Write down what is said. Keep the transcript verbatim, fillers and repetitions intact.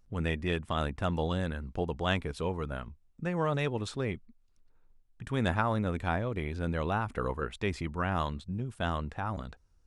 When they did finally tumble in and pull the blankets over them, they were unable to sleep. Between the howling of the coyotes and their laughter over Stacy Brown's newfound talent,